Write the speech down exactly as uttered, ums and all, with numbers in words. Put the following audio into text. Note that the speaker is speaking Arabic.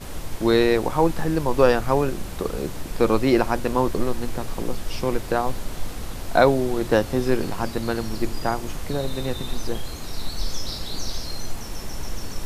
و- وحاول تحل الموضوع، يعني حاول ت- تراضيه لحد ما، وتقول له ان انت هتخلص في الشغل بتاعه، او تعتذر لحد ما للمدير بتاعك، وشوف كده الدنيا هتمشي ازاي.